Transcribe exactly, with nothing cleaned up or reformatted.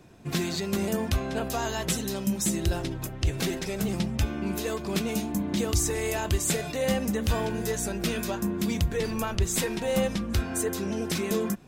Déjeuner, dans paradis l'amour c'est là. Que vle traîner, m'vle connaître. Que c'est A B C D, devant me descendre bien bas. Oui, bem, ma B C M, c'est pour montrer.